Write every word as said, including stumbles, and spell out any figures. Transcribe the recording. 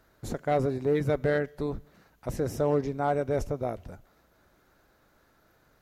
Essa Casa de Leis, aberto a sessão ordinária desta data.